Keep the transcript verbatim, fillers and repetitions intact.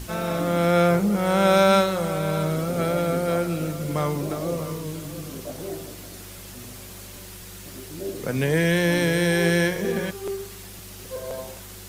المولى بني